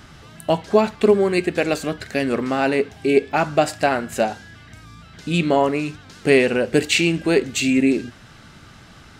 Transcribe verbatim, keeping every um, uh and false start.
Ho quattro monete per la slot K normale e abbastanza e-money per, per cinque giri